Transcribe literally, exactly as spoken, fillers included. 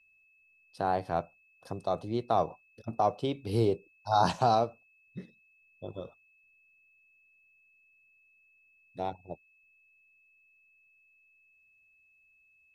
ใช่ครับคำตอบที่พี่ตอบคำตอบที่ผิดครับได้ครับ